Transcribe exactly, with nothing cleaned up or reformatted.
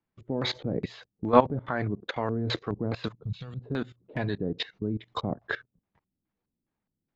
fourth place, well behind Victoria's Progressive Conservative candidate Lee Clark.